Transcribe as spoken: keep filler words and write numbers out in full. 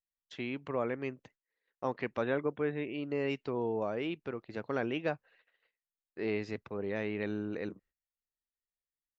Sí, probablemente. Aunque pase algo pues inédito ahí, pero quizá con la liga, eh, se podría ir el, el